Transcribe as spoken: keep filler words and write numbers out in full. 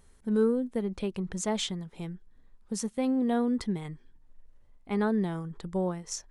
The mood that had taken possession of him was a thing known to men and unknown to boys.